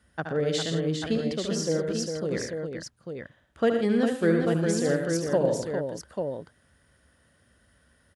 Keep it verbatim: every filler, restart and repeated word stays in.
Operation repeat till the syrup is clear. Put in the fruit when the syrup is cold.